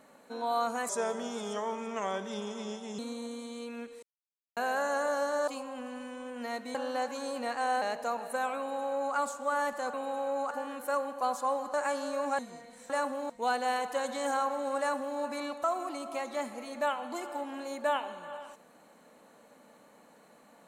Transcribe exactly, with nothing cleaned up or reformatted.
الله سميع عليم. النبي الذين آمنوا ترفعوا أصواتكم فوق صوت أيها له ولا تجهروا له بالقول كجهر بعضكم لبعض